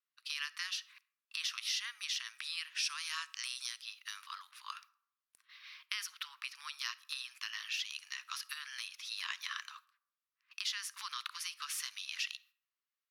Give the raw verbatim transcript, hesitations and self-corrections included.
tökéletes, és hogy semmi sem bír saját lényegi önvalóval. Ez utóbbit mondják éntelenségnek, az önlét hiányának. És ez vonatkozik a személyes